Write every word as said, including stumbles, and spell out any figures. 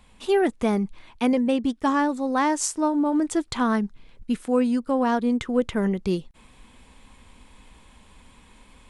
Hear it then, and it may beguile the last slow moments of time before you go out into eternity.